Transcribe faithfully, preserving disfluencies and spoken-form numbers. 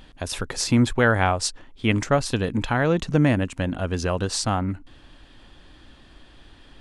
As for Qasim's warehouse, he entrusted it entirely to the management of his eldest son.